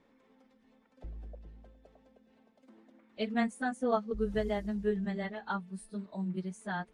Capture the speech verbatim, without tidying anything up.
Ermənistan Silahlı Qüvvələrinin bölmələri avqustun on biri saat